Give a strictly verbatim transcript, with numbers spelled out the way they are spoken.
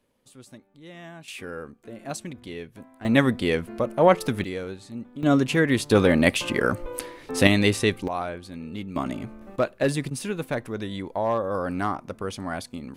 I was thinking, yeah, sure. They asked me to give. I never give, but I watch the videos, and, you know, the charity is still there next year, saying they saved lives and need money. But as you consider the fact whether you are or are not the person we're asking